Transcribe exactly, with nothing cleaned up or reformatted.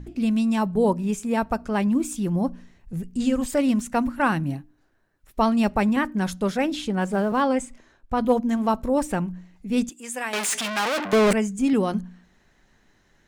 ли меня Бог, если я поклонюсь Ему в Иерусалимском храме? Вполне понятно, что женщина задавалась подобным вопросом, ведь израильский народ был разделен